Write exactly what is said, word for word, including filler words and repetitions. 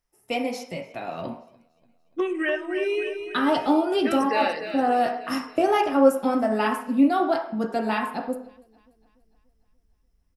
Finished it though. Really? I only It was got up good. to, I feel like I was on the last, you know what, with the last episode.